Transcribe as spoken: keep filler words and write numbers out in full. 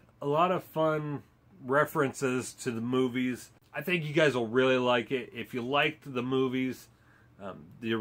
A lot of fun references to the movies. I think you guys will really like it. If you liked the movies, um, the